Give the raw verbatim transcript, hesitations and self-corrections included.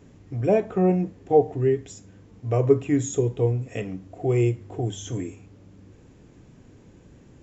Blackcurrant Pork Ribs Barbecue Sotong and Kueh Kosui